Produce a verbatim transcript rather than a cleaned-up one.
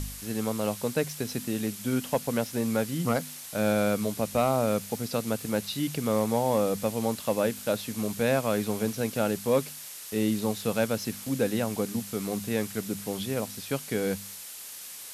éléments dans leur contexte. C'était les deux, trois premières années de ma vie. Ouais. Euh, mon papa, euh, professeur de mathématiques, ma maman, euh, pas vraiment de travail, prêt à suivre mon père. Euh, ils ont vingt-cinq ans à l'époque et ils ont ce rêve assez fou d'aller en Guadeloupe monter un club de plongée. Alors c'est sûr que